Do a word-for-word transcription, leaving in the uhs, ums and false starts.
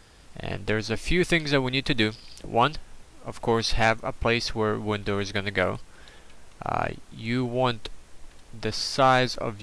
And there's a few things that we need to do. One, of course, have a place where window is going to go. Uh, you want the size of